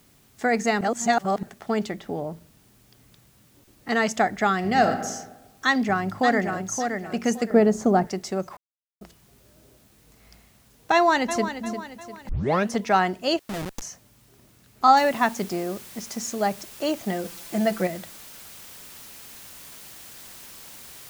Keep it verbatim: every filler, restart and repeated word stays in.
For example, the pointer tool, and I start drawing notes. I'm drawing quarter, I'm drawing notes, quarter notes because the grid is selected to a quarter. If I wanted to, I wanted to, I wanted to, wanted to draw an eighth note, all I would have to do is to select eighth note in the grid.